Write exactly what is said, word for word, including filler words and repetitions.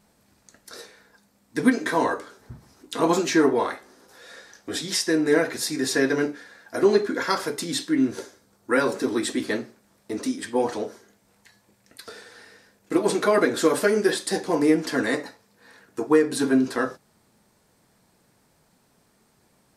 They wouldn't carb. I wasn't sure why. There was yeast in there, I could see the sediment. I'd only put half a teaspoon, relatively speaking, into each bottle. But it wasn't carbing, so I found this tip on the internet, the Webs of Inter.